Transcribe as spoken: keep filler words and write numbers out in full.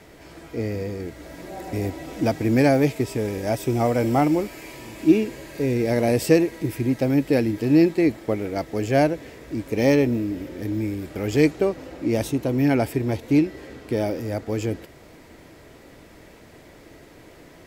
Eh, eh, la primera vez que se hace una obra en mármol, y eh, agradecer infinitamente al intendente por apoyar y creer en, en mi proyecto, y así también a la firma Steel que eh, apoya.